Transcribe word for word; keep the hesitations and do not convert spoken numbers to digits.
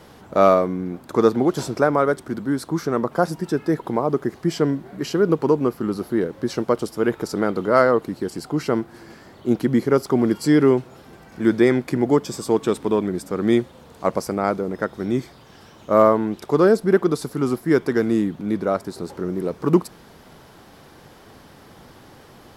Um, tako da mogoče sem tle malo več pridobil izkušenj, ampak kar se tiče teh komadov, ki jih pišem, je še vedno podobno filozofije. Pišem pač o stvarih, ki se meni dogajajo, ki jih jaz izkušam in ki bi jih rad skomuniciral ljudem, ki mogoče se soočajo s podobnimi stvarmi ali pa se najdejo nekako v njih. Um, tako da jaz bi rekel, da se filozofija tega ni, ni drastično spremenila. Produkt